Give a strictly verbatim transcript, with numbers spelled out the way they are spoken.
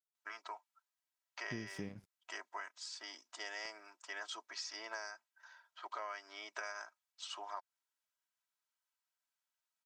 que, sí, sí. que pues sí, tienen, tienen su piscina, su cabañita, sus